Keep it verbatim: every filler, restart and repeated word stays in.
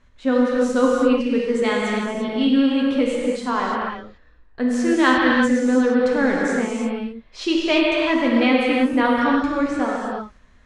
Jones was so pleased with his answer that he eagerly kissed the child. And soon after Missus Miller returned, saying, "She thanked heaven Nancy was now come to herself."